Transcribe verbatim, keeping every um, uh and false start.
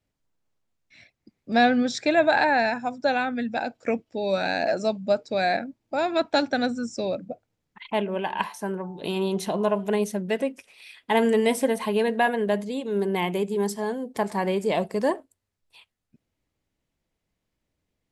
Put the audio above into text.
ما المشكلة بقى هفضل اعمل بقى كروب واظبط و... وبطلت انزل صور بقى. حلو، لا احسن، رب يعني ان شاء الله ربنا يثبتك. انا من الناس اللي اتحجبت بقى من بدري، من اعدادي مثلا، تالتة اعدادي او كده.